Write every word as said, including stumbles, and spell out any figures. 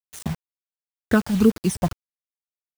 Как вдруг из-под